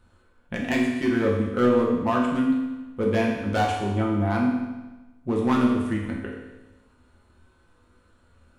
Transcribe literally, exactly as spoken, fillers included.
an executor of the Earl of Marchmont, but then a bashful young man, was one of the frequenters.